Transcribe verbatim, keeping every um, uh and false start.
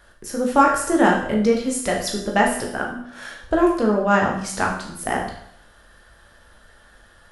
So the fox stood up and did his steps with the best of them, but after a while he stopped and said,